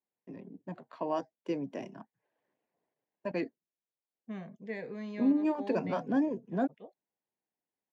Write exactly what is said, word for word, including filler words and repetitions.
なんか変わってみたいな。なんかうん、で、運用運の用っていうか、なこうメインみたいなんなんこと？